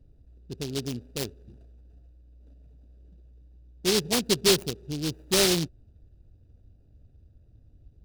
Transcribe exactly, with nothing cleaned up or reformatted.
with a living faith. There was once a bishop who was going